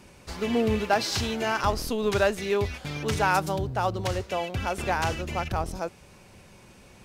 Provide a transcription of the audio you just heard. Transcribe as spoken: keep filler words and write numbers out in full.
do mundo, da China ao sul do Brasil, usavam o tal do moletom rasgado com a calça rasgada.